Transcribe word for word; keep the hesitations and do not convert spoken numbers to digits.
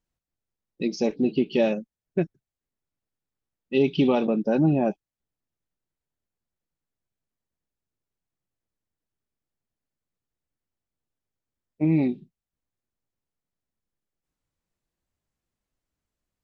Exactly कि क्या है। एक ही बार बनता है ना यार। हम्म।